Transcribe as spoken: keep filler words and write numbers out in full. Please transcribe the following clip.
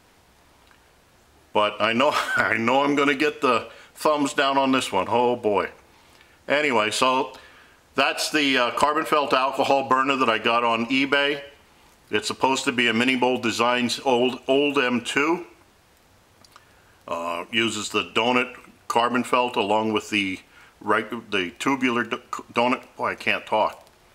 But I know, I know I'm going to get the thumbs down on this one. Oh boy. Anyway, so that's the uh, carbon felt alcohol burner that I got on eBay. It's supposed to be a Mini Mold Designs old, old M two. Uh, uses the donut carbon felt along with the, right, the tubular donut. Boy, I can't talk.